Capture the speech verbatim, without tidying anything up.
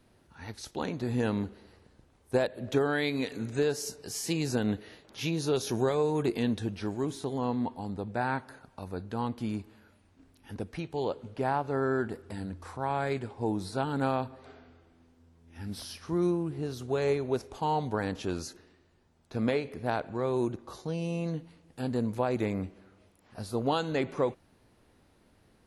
I explained to him that during this season, Jesus rode into Jerusalem on the back of a donkey, and the people gathered and cried, "Hosanna," and strewed his way with palm branches to make that road clean and inviting as the one they proclaimed.